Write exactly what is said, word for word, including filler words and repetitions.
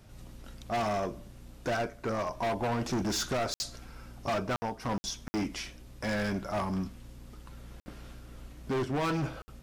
uh, that uh, are going to discuss uh, Donald Trump's speech. And um, there's one